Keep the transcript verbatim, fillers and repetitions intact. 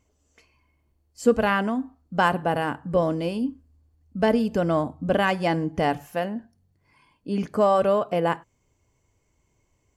Soprano Barbara Bonney, baritono Brian Terfel, il coro è la